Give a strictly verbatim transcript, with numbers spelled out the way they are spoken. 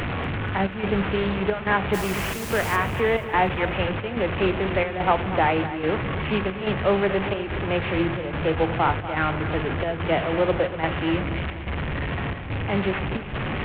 As you can see, you don't have to be super accurate as you're painting. The tape is there to help guide you. So you can paint over the tape to make sure you put a tablecloth down because it does get a little bit messy. And just keep